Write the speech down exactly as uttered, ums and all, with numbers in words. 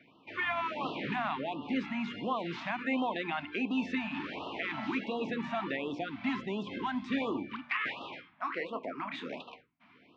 Now on Disney's One Saturday morning on A B C. And weekdays and Sundays on Disney's One two. Okay, it's not bad. No, it's